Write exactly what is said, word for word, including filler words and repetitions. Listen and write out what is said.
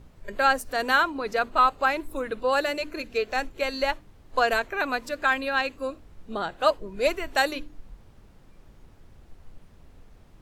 जाणटो आसतना म्हज्या बापायन फुटबॉल आनी क्रिकेटांत केल्ल्या पराक्रमाच्यो काणयो आयकूंक म्हाका उमेद येताली.